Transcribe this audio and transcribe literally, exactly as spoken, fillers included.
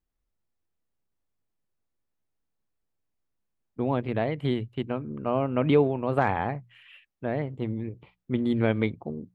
Đúng rồi, thì đấy thì thì nó nó nó điêu nó giả ấy. Đấy thì mình, mình nhìn vào mình cũng